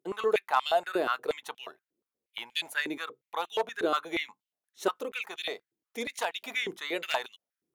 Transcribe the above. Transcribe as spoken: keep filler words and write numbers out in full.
നിങ്ങളുടെ കമാൻഡറെ ആക്രമിച്ചപ്പോൾ ഇന്ത്യൻ സൈനികർ പ്രകോപിതരാകുകയും ശത്രുക്കൾക്കെതിരെ തിരിച്ചടിക്കുകയും ചെയ്യേണ്ടതായിരുന്നു.